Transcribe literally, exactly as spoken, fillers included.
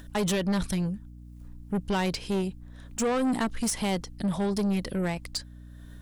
"I dread nothing," replied he, drawing up his head and holding it erect.